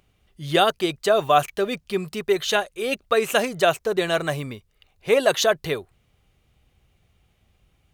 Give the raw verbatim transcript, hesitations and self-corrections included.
या केकच्या वास्तविक किंमतीपेक्षा एक पैसाही जास्त देणार नाही मी! हे लक्षात ठेव!